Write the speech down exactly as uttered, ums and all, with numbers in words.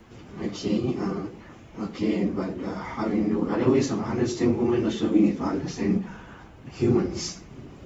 Okay, uh, okay, but uh, how do you know? Otherwise, one hundred stem women also we need to understand humans.